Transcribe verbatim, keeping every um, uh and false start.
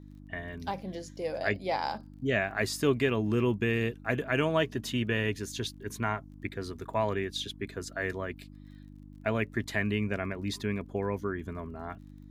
and I can just do it. I, yeah. Yeah, I still get a little bit. I, I don't like the tea bags. It's just it's not because of the quality. It's just because I like I like pretending that I'm at least doing a pour over, even though I'm not.